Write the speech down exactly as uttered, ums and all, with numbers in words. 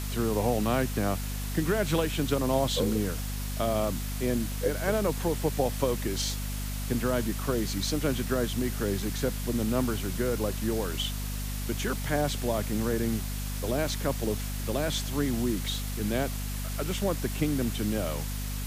through the whole night now. Congratulations on an awesome year. Um, and, and I know Pro Football Focus can drive you crazy. Sometimes it drives me crazy, except when the numbers are good like yours. But your pass blocking rating the last couple of, the last three weeks in that, I just want the kingdom to know